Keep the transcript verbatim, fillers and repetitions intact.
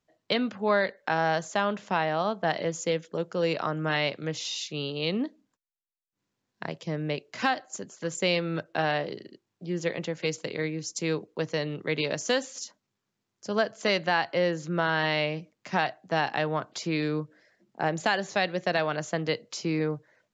import a sound file that is saved locally on my machine. I can make cuts. It's the same uh, user interface that you're used to within Radio Assist. So let's say that is my cut that I want to, I'm satisfied with it. I want to send it to